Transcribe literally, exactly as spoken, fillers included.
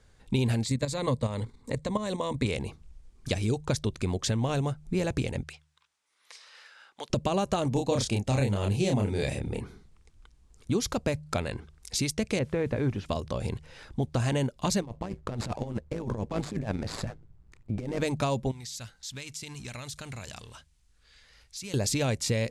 Niinhän sitä sanotaan, että maailma on pieni ja hiukkastutkimuksen maailma vielä pienempi. Mutta palataan Bugorskin tarinaan hieman myöhemmin. Juska Pekkanen siis tekee töitä Yhdysvaltoihin, mutta hänen asemapaikkansa on Euroopan sydämessä, Geneven kaupungissa, Sveitsin ja Ranskan rajalla. Siellä sijaitsee